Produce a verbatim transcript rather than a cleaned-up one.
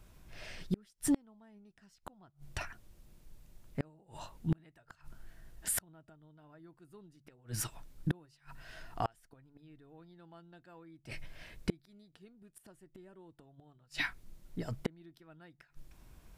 義経の前にかしこまった。おお、宗高、そなたの名はよく存じておるぞ。どうじゃ、あそこに見える扇の真ん中をいて敵に見物させてやろうと思うのじゃ。やってみる気はないか。